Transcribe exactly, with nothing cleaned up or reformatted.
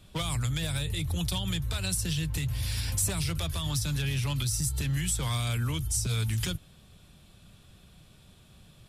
Le maire est content, mais pas la C G T. Serge Papin, ancien dirigeant de Système U, sera l'hôte du club.